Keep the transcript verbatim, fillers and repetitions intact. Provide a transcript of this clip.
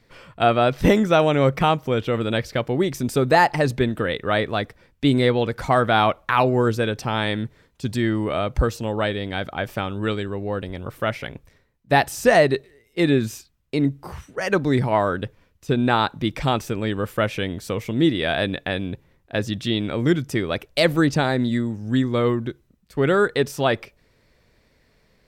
of uh, things I want to accomplish over the next couple of weeks. And so that has been great, right? Like being able to carve out hours at a time to do uh, personal writing, I've, I've found really rewarding and refreshing. That said, it is incredibly hard to not be constantly refreshing social media. And, and as Eugene alluded to, like every time you reload Twitter, it's like